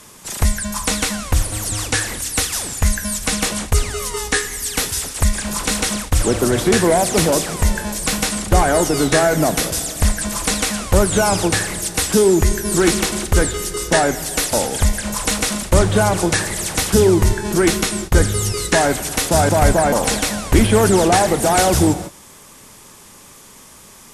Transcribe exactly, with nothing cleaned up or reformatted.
With the receiver off the hook, dial the desired number. For example, two, three, six, five, oh. For example, two, three, six, five, five, five, five, oh. Be sure to allow the dial to